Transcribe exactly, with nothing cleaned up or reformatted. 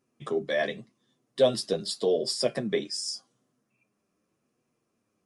Batting, Dunston stole second base.